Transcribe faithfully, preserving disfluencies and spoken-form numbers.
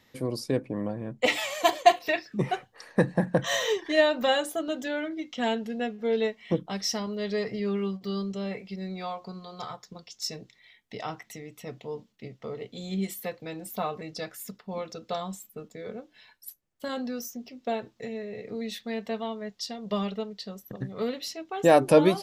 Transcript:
Başvurusu yapayım ben ya. Ya ben sana diyorum ki kendine böyle akşamları yorulduğunda günün yorgunluğunu atmak için bir aktivite bul. Bir böyle iyi hissetmeni sağlayacak spordu, danstı diyorum. Sen diyorsun ki ben e, uyuşmaya devam edeceğim. Barda mı çalışsam? Öyle bir şey Ya yaparsan tabii daha